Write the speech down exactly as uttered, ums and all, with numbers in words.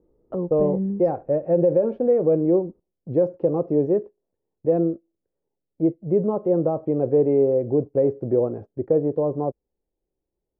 opened. So, yeah, and eventually when you just cannot use it, then it did not end up in a very good place, to be honest, because it was not